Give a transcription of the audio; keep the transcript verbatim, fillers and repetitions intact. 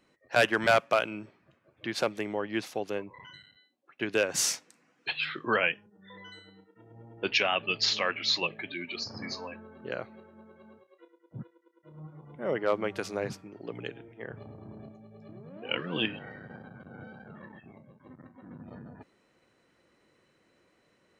had your map button do something more useful than do this. Right. A job that Starter Select could do just as easily. Yeah. There we go. Make this nice and illuminated in here. Yeah, really.